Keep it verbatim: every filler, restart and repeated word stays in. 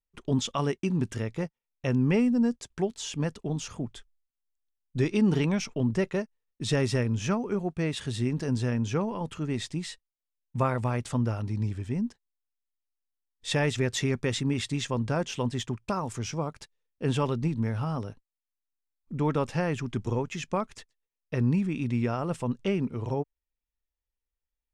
ons allen inbetrekken en menen het plots met ons goed. De indringers ontdekken, zij zijn zo Europees gezind en zijn zo altruïstisch. Waar waait vandaan die nieuwe wind? Sijs werd zeer pessimistisch, want Duitsland is totaal verzwakt en zal het niet meer halen. Doordat hij zoete broodjes bakt en nieuwe idealen van één Europa